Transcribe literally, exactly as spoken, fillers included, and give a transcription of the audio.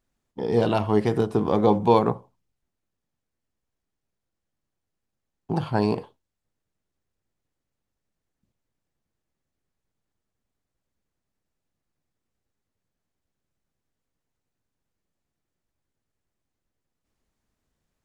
يا لهوي كده تبقى جبارة. ده حقيقة.